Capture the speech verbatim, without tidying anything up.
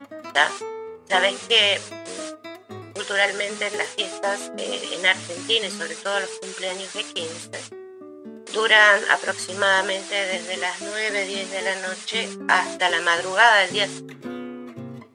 ¿tá? Sabés que culturalmente en las fiestas eh, en Argentina y sobre todo los cumpleaños de quince duran aproximadamente desde las nueve, diez de la noche hasta la madrugada del día